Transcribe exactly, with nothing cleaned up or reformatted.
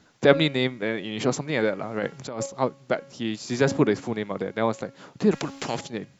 family name and initial something like that lah, right? So I was out, but he she just put his full name out there. Then I was like, do you have to put Prof's name?